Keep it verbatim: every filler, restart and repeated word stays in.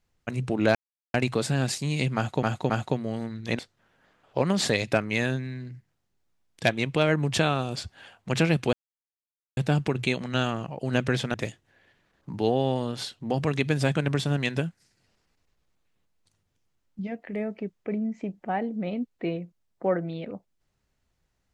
manipular y cosas así es más, co- más, co- más común. en- O no sé, también, también puede haber muchas, muchas respuestas a por qué una, una persona te. ¿Vos, vos por qué pensás que una persona miente? Yo creo que principalmente por miedo.